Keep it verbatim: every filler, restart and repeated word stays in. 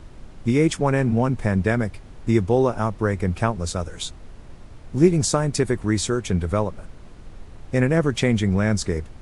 The H one N one pandemic, the Ebola outbreak and countless others. Leading scientific research and development. In an ever-changing landscape,